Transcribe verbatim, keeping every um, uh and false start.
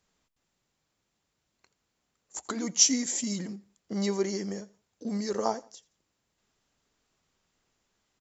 включи фильм не время умирать